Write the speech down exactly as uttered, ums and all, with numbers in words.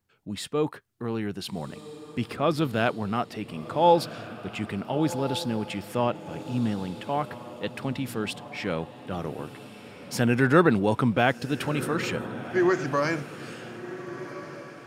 We spoke earlier this morning. Because of that, we're not taking calls, but you can always let us know what you thought by emailing talk at twenty-first show dot org. Senator Durbin, welcome back to the twenty-first Show. Be with you, Brian.